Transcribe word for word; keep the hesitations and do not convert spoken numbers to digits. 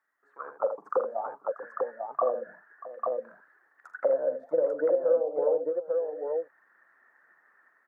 That's what's going on. That's what's going on. Um, um, and, you know, in the apparel world, in the apparel world,